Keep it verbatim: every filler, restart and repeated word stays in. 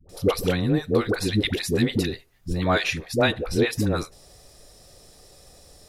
распространены только среди представителей, занимающих места непосредственно